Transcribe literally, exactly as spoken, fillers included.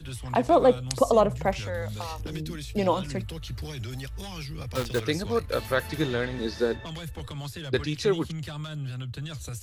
I felt like put a lot of pressure, um, you know, on certain... Uh, the thing about uh, practical learning is that the teacher would